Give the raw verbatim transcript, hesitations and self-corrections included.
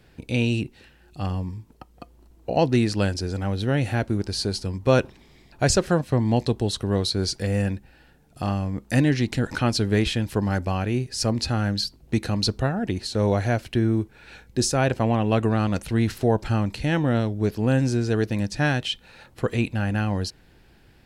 eight, um, all these lenses, and I was very happy with the system. But I suffer from multiple sclerosis, and um, energy conservation for my body sometimes becomes a priority. So I have to decide if I want to lug around a three, four pound camera with lenses, everything attached for eight, nine hours.